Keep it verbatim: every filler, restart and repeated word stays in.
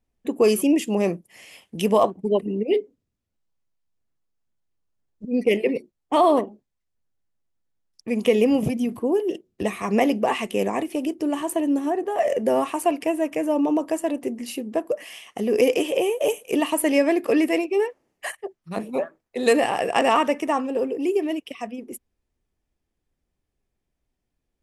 انتوا كويسين مش مهم. جيبوا ابو بابا بالليل بنكلمه. اه، بنكلمه فيديو كول لحمالك بقى، حكى له عارف يا جدو اللي حصل النهارده، ده حصل كذا كذا وماما كسرت الشباك. قال له ايه ايه ايه ايه إيه اللي حصل يا مالك، قول لي تاني كده. عارفه اللي انا انا قاعده كده عماله اقول له ليه يا مالك يا حبيبي.